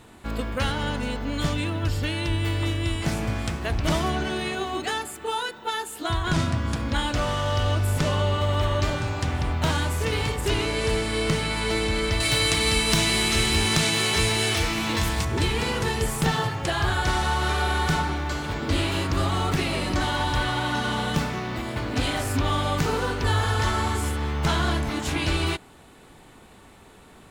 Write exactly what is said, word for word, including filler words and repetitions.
в ту праведную жизнь, которую Господь послал народ свой осветить. Ни высота, ни глубина не смогут нас отлучить.